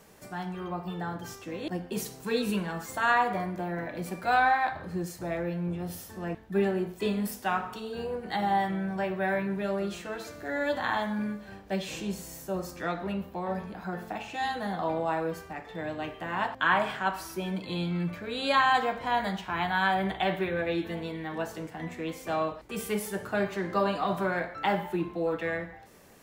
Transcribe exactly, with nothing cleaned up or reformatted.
when you're walking down the street, like it's freezing outside and there is a girl who's wearing just like really thin stocking and like wearing really short skirt, and like she's so struggling for her fashion, and oh, I respect her like that. I have seen in Korea, Japan and China and everywhere, even in the Western countries, so this is the culture going over every border.